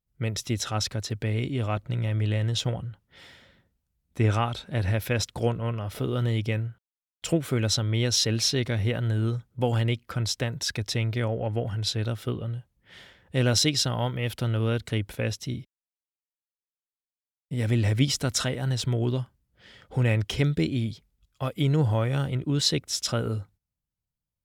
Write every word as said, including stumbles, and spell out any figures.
mens de trasker tilbage i retning af Milanes Horn. Det er rart at have fast grund under fødderne igen. Tro føler sig mere selvsikker hernede, hvor han ikke konstant skal tænke over, hvor han sætter fødderne, eller se sig om efter noget at gribe fast i. Jeg vil have vist dig træernes moder. Hun er en kæmpe eg, og endnu højere end udsigtstræet.